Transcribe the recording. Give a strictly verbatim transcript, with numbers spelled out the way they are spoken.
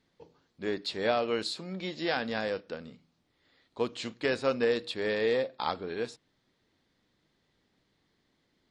내 죄악을 숨기지 아니하였더니 곧 주께서 내 죄의 악을